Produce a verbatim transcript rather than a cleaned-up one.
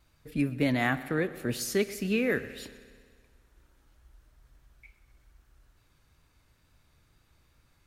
If you've been after it for six years.